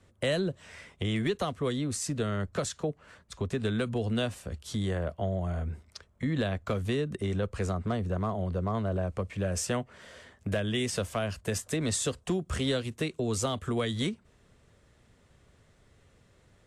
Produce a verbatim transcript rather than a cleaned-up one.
elle, et huit employés aussi d'un Costco du côté de Le Bourgneuf qui euh, ont euh, eu la COVID. Et là, présentement, évidemment, on demande à la population d'aller se faire tester, mais surtout priorité aux employés.